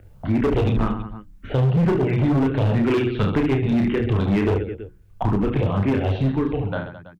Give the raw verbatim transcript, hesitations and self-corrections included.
ഗീതപ്രതിഭ സംഗീത ഒഴികെയുള്ള കാര്യങ്ങളിൽ ശ്രദ്ധ കേന്ദ്രീകരിക്കാൻ തുടങ്ങിയത് കുടുംബത്തിൽ ആകെ ആശയക്കുഴപ്പമുണ്ടായി.